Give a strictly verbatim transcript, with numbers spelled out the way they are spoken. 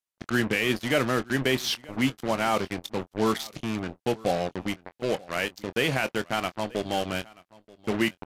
Green Bay is, you got to remember, Green Bay squeaked one out against the worst team in football the week before, right? So they had their kind of humble moment the week